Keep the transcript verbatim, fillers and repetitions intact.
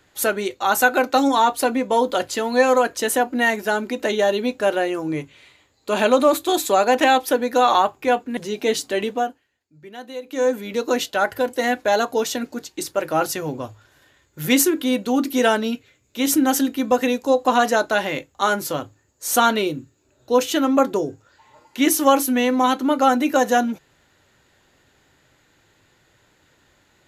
सभी आशा करता हूँ आप सभी बहुत अच्छे होंगे और अच्छे से अपने एग्ज़ाम की तैयारी भी कर रहे होंगे। तो हेलो दोस्तों, स्वागत है आप सभी का आपके अपने जी के स्टडी पर। बिना देर के हुए वीडियो को स्टार्ट करते हैं। पहला क्वेश्चन कुछ इस प्रकार से होगा, विश्व की दूध की रानी किस नस्ल की बकरी को कहा जाता है? आंसर सानेन। क्वेश्चन नंबर दो, किस वर्ष में महात्मा गांधी का जन्म